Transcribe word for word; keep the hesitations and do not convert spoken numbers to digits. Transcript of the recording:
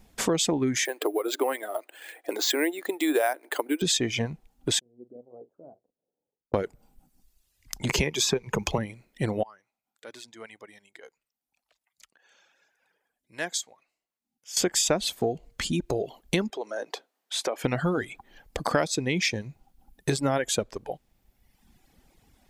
for a solution to what is going on. And the sooner you can do that and come to a decision, the sooner you'll be on the right track. But you can't just sit and complain and whine. That doesn't do anybody any good. Next one. Successful people implement stuff in a hurry. Procrastination is not acceptable.